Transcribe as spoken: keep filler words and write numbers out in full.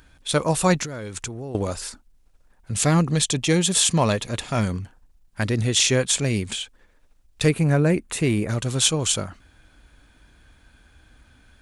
So off I drove to Walworth, and found Mister Joseph Smollett at home, and in his shirt sleeves, taking a late tea out of a saucer.